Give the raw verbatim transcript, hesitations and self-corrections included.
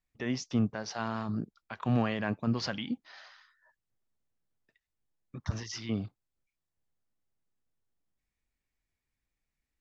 distintas a, a como eran cuando salí. Entonces sí,